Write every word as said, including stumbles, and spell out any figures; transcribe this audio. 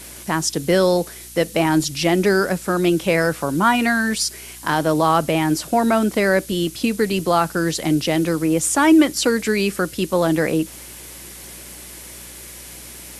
passed a bill that bans gender-affirming care for minors. Uh, the law bans hormone therapy, puberty blockers, and gender reassignment surgery for people under eight.